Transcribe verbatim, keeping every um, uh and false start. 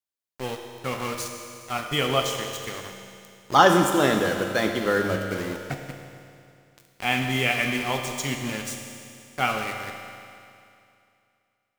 co-host, uh, the illustrious Joe. Lies and slander, but thank you very much for the... and the uh, and the altitudinous colleague.